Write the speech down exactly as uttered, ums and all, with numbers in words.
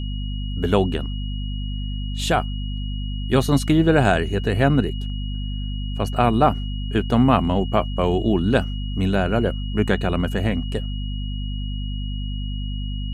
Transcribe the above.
Bloggen. Tja, jag som skriver det här heter Henrik. Fast alla, utom mamma och pappa och Olle, min lärare, brukar kalla mig för Henke.